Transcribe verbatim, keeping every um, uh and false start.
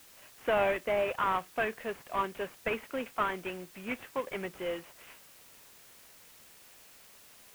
So they are focused on just basically finding beautiful images